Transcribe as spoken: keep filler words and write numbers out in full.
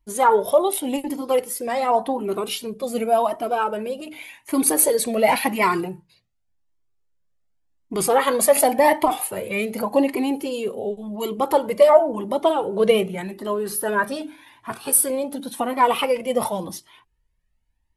ذاع وخلص، واللي انت تقدري تسمعيه على طول، ما تقعديش تنتظري بقى وقتها بقى قبل ما يجي. في مسلسل اسمه لا احد يعلم. بصراحة المسلسل ده تحفة، يعني انت كونك ان انت والبطل بتاعه والبطلة جداد، يعني انت لو استمعتيه هتحس ان انت بتتفرجي على حاجة جديدة خالص.